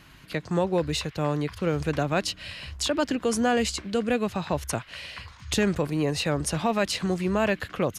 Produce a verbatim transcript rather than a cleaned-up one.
Jak mogłoby się to niektórym wydawać, trzeba tylko znaleźć dobrego fachowca. Czym powinien się on cechować, mówi Marek Kloc